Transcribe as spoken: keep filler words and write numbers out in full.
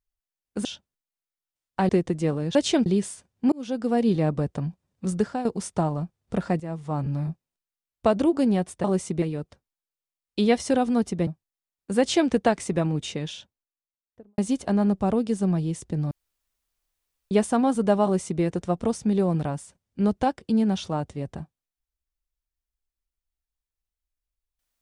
А ты это делаешь? Зачем, Лис? Мы уже говорили об этом. Вздыхаю устало, проходя в ванную. Подруга не отстала, себя ет. И я все равно тебя... Зачем ты так себя мучаешь? Тормозить она на пороге за моей спиной. Я сама задавала себе этот вопрос миллион раз, но так и не нашла ответа.